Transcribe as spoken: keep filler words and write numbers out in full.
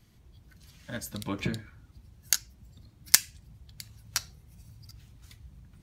That's the butcher.